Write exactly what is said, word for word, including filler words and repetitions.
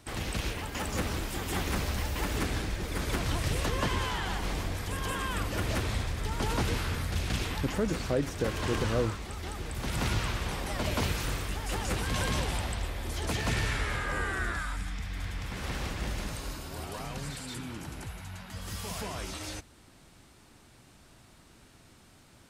I tried to sidestep, what the hell? Round two. Fight.